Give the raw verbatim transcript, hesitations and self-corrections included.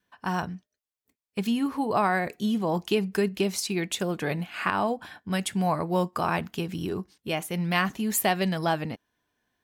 Um, if you who are evil give good gifts to your children, how much more will God give you? Yes, in Matthew seven eleven,